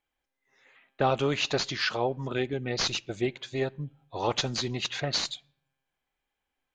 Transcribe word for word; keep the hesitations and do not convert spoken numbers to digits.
Dadurch, dass die Schrauben regelmäßig bewegt werden, rotten sie nicht fest.